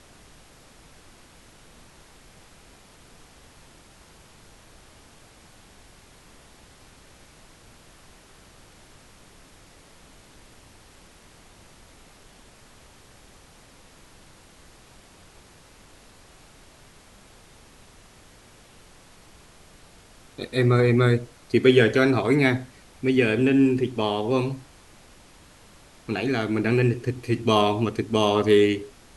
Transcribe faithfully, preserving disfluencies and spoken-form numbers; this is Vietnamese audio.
Em ơi em ơi, thì bây giờ cho anh hỏi nha. Bây giờ em ninh thịt bò phải không? Hồi nãy là mình đang ninh thịt thịt bò, mà thịt bò thì